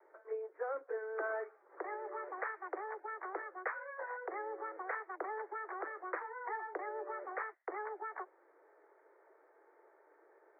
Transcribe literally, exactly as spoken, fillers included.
Jumping like